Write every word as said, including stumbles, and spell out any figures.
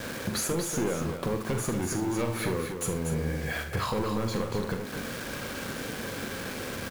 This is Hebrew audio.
אובססיה, פודקאסט על ביזור גרפיות, בכל עונה של הפודקאסט.